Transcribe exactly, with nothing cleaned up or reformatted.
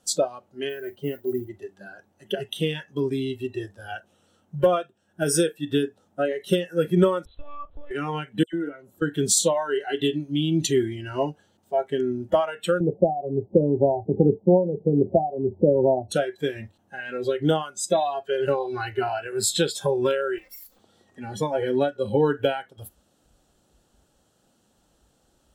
stop, man, I can't believe you did that. I, I can't believe you did that. But as if you did, like, I can't, like, you know, stop, like, you know, like, dude, I'm freaking sorry. I didn't mean to, you know? Fucking thought I turned the fat on the stove off. I could have sworn I turned the fat on the stove off type thing. And it was like non-stop, and oh my god, it was just hilarious. You know, it's not like I led the horde back to the